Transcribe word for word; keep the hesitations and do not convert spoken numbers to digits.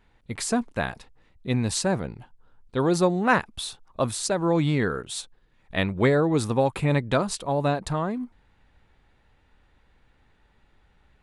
except that, in the seven, there was a lapse of several years. And where was the volcanic dust all that time?